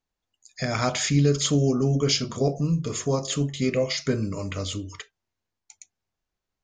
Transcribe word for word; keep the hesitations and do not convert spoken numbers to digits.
Er hat viele zoologische Gruppen, bevorzugt jedoch Spinnen untersucht.